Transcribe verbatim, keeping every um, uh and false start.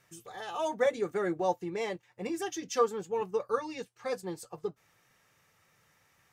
who's already a very wealthy man, and he's actually chosen as one of the earliest presidents of the